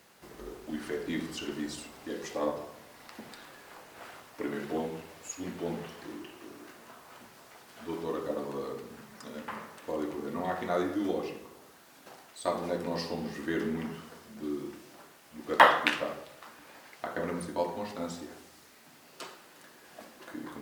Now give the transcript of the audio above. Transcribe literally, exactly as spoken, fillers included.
o efetivo de serviço que é prestado. Primeiro ponto. Segundo ponto, doutora Carla Cláudia Cordeiro, não há aqui nada ideológico. Sabe onde é que nós fomos ver muito de, do cadastro do Estado? À Câmara Municipal de Constância, que